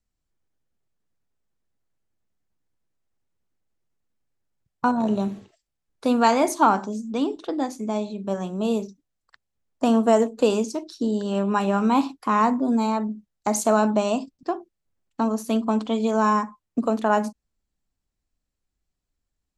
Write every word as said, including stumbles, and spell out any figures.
Olha, tem várias rotas. Dentro da cidade de Belém mesmo, tem o Vero Peso, que é o maior mercado, né, a céu aberto. Então você encontra de lá, encontra lá de